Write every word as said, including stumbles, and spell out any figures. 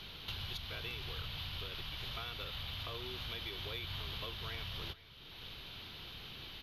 just about anywhere. But if you can find a hose, maybe a weight on the boat ramp,